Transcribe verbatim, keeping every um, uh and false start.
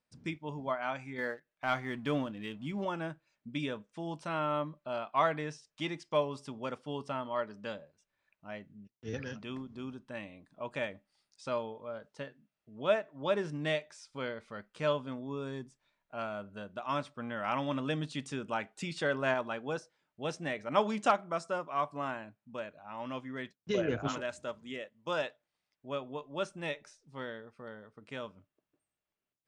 people who are out here out here doing it. If you want to be a full-time uh, artist, get exposed to what a full-time artist does. Like, yeah, do do the thing. Okay, so uh, t- what what is next for for Kelvin Woods, uh, the the entrepreneur? I don't want to limit you to like T-shirt lab. Like, what's what's next? I know we've talked about stuff offline, but I don't know if you're ready to yeah, yeah, some sure. of that stuff yet. But what what what's next for for for Kelvin?